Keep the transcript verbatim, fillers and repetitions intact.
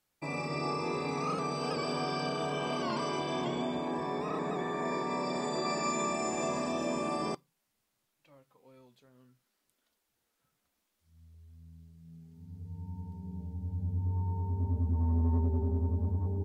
Dark oil drone.